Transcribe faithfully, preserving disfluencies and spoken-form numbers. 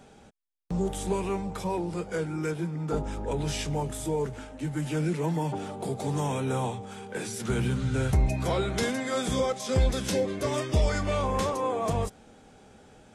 Umutlarım kaldı ellerinde, alışmak zor gibi gelir ama kokun hala ezberimde. Kalbin gözü açıldı çoktan doymaz.